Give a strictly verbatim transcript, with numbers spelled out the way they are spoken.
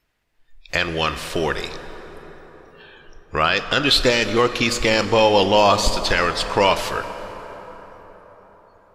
and one forty. Right? Understand Yorkis Gamboa lost to Terence Crawford.